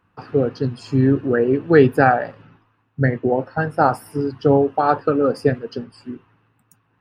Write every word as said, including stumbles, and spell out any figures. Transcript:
巴特镇区为位在美国堪萨斯州巴特勒县的镇区。